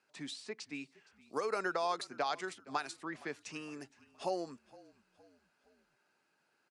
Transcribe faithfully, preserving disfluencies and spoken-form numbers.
two sixty. Road underdogs, the Dodgers, minus three fifteen. Home